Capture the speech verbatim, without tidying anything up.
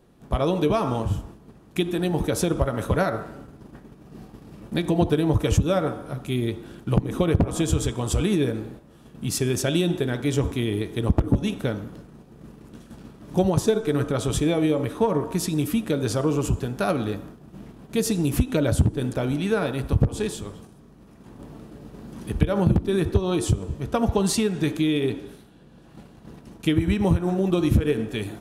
¿Para dónde vamos? ¿Qué tenemos que hacer para mejorar? ¿Eh? ¿Cómo tenemos que ayudar a que los mejores procesos se consoliden y se desalienten aquellos que, que nos perjudican? ¿Cómo hacer que nuestra sociedad viva mejor? ¿Qué significa el desarrollo sustentable? ¿Qué significa la sustentabilidad en estos procesos? Esperamos de ustedes todo eso. Estamos conscientes que, que vivimos en un mundo diferente,